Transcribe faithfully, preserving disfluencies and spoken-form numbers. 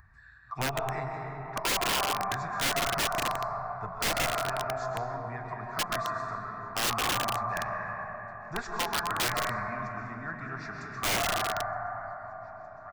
Global eight, Department of Physics and Health, the Battlefield Stolen Vehicle Recovery System, online today. This corporate device can be used within your dealership to track